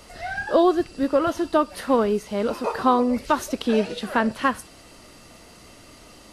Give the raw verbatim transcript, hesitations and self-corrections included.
All the we've got lots of dog toys here, lots of Kongs, Buster Cubes, which are fantastic.